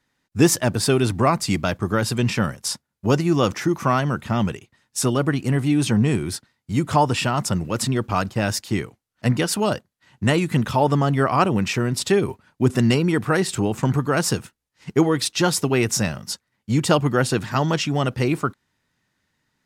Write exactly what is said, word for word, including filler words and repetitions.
This episode is brought to you by Progressive Insurance. Whether you love true crime or comedy, celebrity interviews or news, you call the shots on what's in your podcast queue. And guess what? Now you can call them on your auto insurance too with the Name Your Price tool from Progressive. It works just the way it sounds. You tell Progressive how much you want to pay for.